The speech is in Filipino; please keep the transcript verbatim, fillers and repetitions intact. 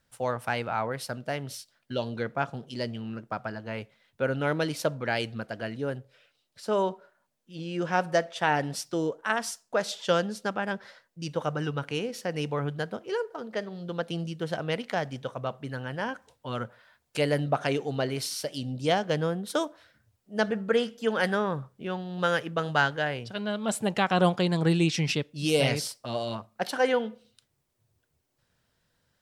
four or five hours. Sometimes longer pa kung ilan yung nagpapalagay. Pero normally sa bride, matagal yun. So, you have that chance to ask questions na parang, dito ka ba lumaki sa neighborhood na to? Ilang taon ka nung dumating dito sa Amerika? Dito ka ba pinanganak? Or kailan ba kayo umalis sa India? Ganon. So, nabe-break yung ano, yung mga ibang bagay. Tsaka na mas nagkakaroon kayo ng relationship. Yes. Right? Oo. At saka yung,